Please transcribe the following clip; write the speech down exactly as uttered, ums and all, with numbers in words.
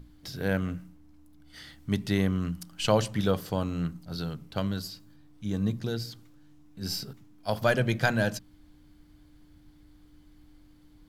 ähm, mit dem Schauspieler von, also Thomas Ian Nicholas, ist auch weiter bekannt als